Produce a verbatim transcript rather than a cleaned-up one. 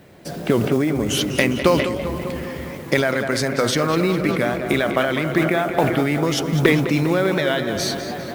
que obtuvimos en Tokio, en la representación olímpica y la paralímpica, obtuvimos veintinueve medallas.